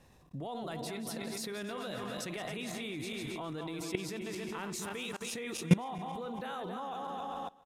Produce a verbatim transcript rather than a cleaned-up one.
one legend to another to get his views on the new season and speak to Mark Blundell. Mark.